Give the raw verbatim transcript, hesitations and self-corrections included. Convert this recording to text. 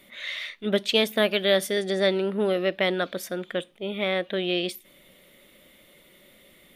बच्चियाँ इस तरह के ड्रेसेस डिज़ाइनिंग हुए हुए पहनना पसंद करती हैं, तो ये इस